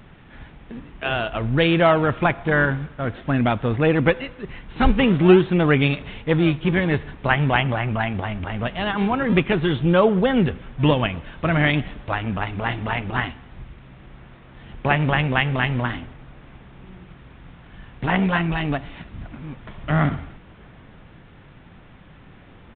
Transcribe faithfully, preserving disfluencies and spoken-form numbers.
uh, a radar reflector. I'll explain about those later. But it, something's loose in the rigging. If you keep hearing this blang, blang, blang, blang, blang, blang, blang. And I'm wondering because there's no wind blowing, but I'm hearing blang, blang, blang, blang, blang. Blang, blang, blang, blang, blang. Blang, blang, blang, blang. Uh.